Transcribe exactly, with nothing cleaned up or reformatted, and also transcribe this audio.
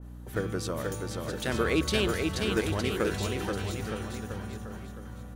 Fair Bazaar, September eighteenth to the twenty-first.